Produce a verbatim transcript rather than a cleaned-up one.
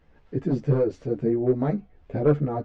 እቲ ዝተተይዎ ማይ ተረፍ